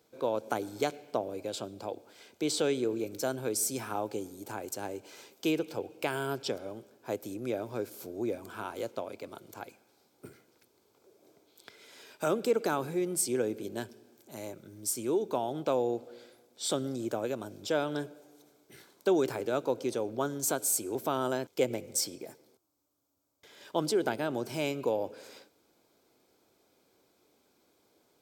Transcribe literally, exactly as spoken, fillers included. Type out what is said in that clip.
個第一代嘅信徒必須要認真去思考嘅議題，就係基督徒家長係點樣去撫養下一代嘅問題。喺基督教圈子裏邊咧，誒唔少講到信二代嘅文章咧，都會提到一個叫做溫室小花咧嘅名詞嘅。我唔知道大家有冇聽過